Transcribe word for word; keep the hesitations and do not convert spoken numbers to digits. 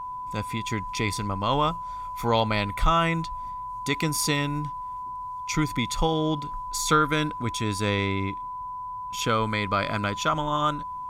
that featured Jason Momoa, For All Mankind, Dickinson, Truth Be Told, Servant, which is a show made by M. Night Shyamalan,